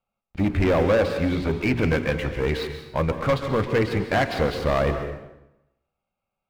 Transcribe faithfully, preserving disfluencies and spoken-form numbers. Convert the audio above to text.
V P L S uses an Ethernet interface on the customer-facing access side